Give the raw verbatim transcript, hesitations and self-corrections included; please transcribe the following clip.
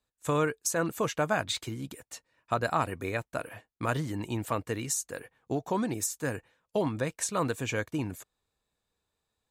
För sedan första världskriget hade arbetare, marininfanterister och kommunister omväxlande försökt införa